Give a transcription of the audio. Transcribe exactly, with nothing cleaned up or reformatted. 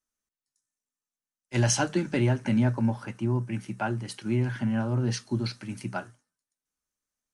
El asalto imperial tenía como objetivo principal destruir el generador de escudos principal.